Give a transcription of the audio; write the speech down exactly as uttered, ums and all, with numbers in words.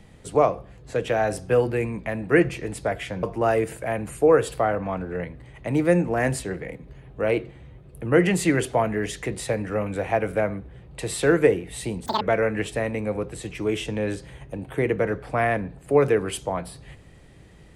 as well, such as building and bridge inspection, wildlife and forest fire monitoring, and even land surveying, right? Emergency responders could send drones ahead of them to survey scenes, to get a better understanding of what the situation is and create a better plan for their response.